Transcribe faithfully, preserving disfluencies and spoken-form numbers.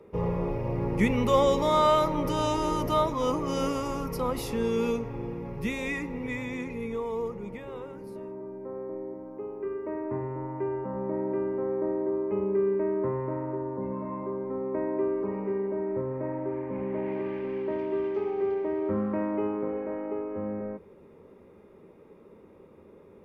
Gün dolandı dağı taşı, dinmiyor gözüm.